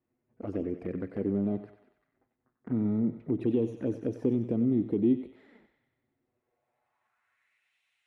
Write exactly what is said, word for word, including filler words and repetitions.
az előtérbe kerülnek. Úgyhogy ez, ez, ez szerintem működik.